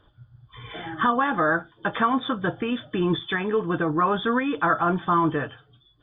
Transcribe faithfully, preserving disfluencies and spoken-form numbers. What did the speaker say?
However, accounts of the thief being strangled with a rosary are unfounded.